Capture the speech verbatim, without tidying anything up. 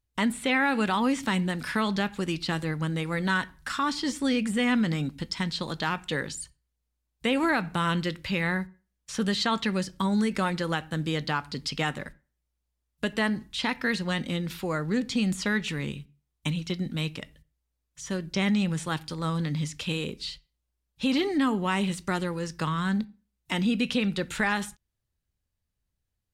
And Sarah would always find them curled up with each other when they were not cautiously examining potential adopters. They were a bonded pair, so the shelter was only going to let them be adopted together. But then Checkers went in for routine surgery, and he didn't make it. So Denny was left alone in his cage. He didn't know why his brother was gone, and he became depressed.